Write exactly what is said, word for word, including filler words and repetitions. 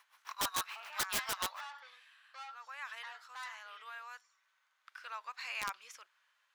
ออกมาพยายามแบบว่าเราก็อยากให้เธอเข้าใจเราด้วยว่าคือเราก็พยายามที่สุด